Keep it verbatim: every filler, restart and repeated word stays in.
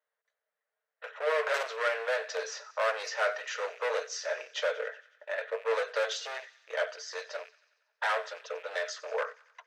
Before guns were invented, armies had to throw bullets at each other, and if a bullet touched you, you had to sit out until the next war.